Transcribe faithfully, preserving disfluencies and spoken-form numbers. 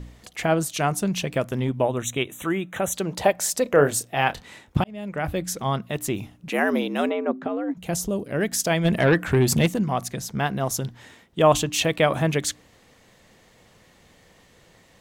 Travis Johnson, check out the new Baldur's Gate three custom text stickers at Pieman Graphics on Etsy. Jeremy, No Name No Color, Keslo, Eric Steinman, Eric Cruz, Nathan Motzkus, Matt Nelson. Y'all should check out Hendrix